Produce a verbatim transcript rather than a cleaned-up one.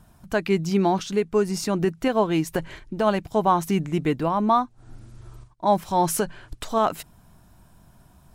attaqué dimanche les positions des terroristes dans les provinces d'Idlib et de Hama. En France, trois